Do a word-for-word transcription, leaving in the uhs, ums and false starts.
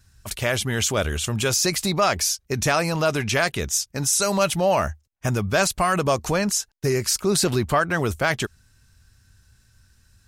Cashmere sweaters from just sixty bucks, Italian leather jackets, and so much more. And the best part about Quince, they exclusively partner with factory